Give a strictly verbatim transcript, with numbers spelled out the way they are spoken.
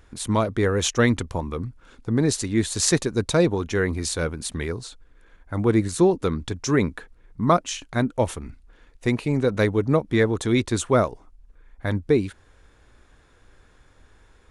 This might be a restraint upon them. The minister used to sit at the table during his servants' meals, and would exhort them to drink much and often, thinking that they would not be able to eat as well, and beef